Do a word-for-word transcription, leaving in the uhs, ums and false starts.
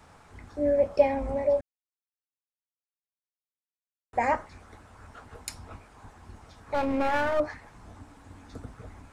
Move it down a little. That. And now